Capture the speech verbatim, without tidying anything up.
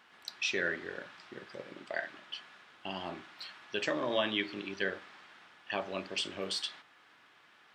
share your, your coding environment. Um, the terminal one, you can either have one person host